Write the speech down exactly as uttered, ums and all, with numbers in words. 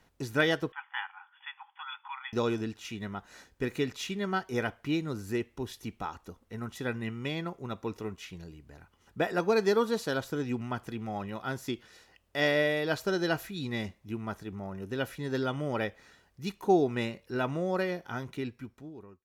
sdraiato per terra, seduto nel corridoio del cinema, perché il cinema era pieno zeppo stipato e non c'era nemmeno una poltroncina libera. Beh, La Guerra delle Roses è la storia di un matrimonio, anzi è la storia della fine di un matrimonio, della fine dell'amore, di come l'amore, anche il più puro,